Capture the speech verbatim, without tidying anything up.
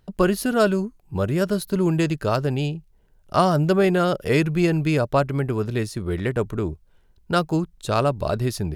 ఆ పరిసరాలు మర్యాదస్తులు ఉండేది కాదని ఆ అందమైన ఎయిర్బిఎన్బి అపార్ట్మెంట్ వదిలేసి వెళ్ళేటప్పుడు నాకు చాలా బాధేసింది.